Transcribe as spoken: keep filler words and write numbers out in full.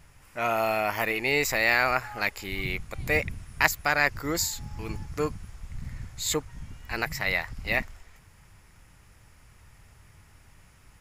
Uh, hari ini saya lagi petik asparagus untuk sup anak saya ya.